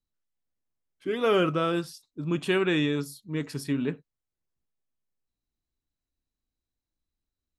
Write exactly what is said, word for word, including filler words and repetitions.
Sí, la verdad es, es muy chévere y es muy accesible.